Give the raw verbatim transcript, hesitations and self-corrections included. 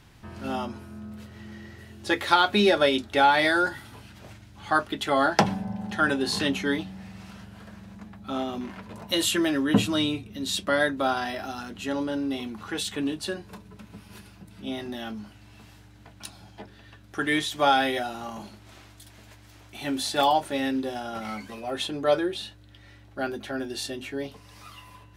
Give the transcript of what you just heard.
Um, it's a copy of a Dyer harp guitar, turn of the century. Um, instrument originally inspired by a gentleman named Chris Knudsen, and um, produced by uh, himself and uh, the Larson brothers around the turn of the century.